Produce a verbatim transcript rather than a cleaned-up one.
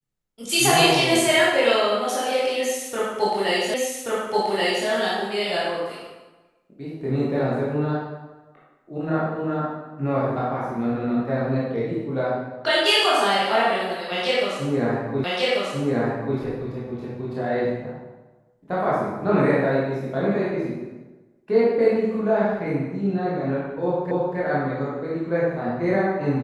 Sí sabía quiénes No. eran, pero no sabía que ellos pro populariza popularizaron la cumbia de garrote. ¿Viste? Necesitan hacer una, una, una. No, esta está fácil. No, no, no. Necesitan hacer una película. Cualquier cosa, a ver, ahora pregúntame, cualquier cosa, Mira, escucha, cualquier cosa. mira, escucha, escucha, escucha, escucha esta. Está fácil. No, mentira, está difícil. Para mí está difícil. ¿Qué película argentina ganó el Oscar a mejor película extranjera en